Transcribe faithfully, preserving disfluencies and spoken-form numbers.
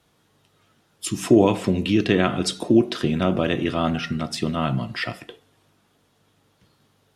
Zuvor fungierte er als Co-Trainer bei der iranischen Nationalmannschaft.